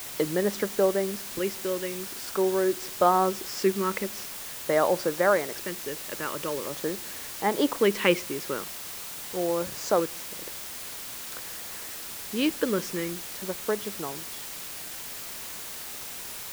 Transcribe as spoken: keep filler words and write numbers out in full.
administrative buildings, police buildings, school routes, bars, supermarkets. They are also very inexpensive, about a dollar or two, and equally tasty as well. Or so it's said. You've been listening to The Fridge of Knowledge.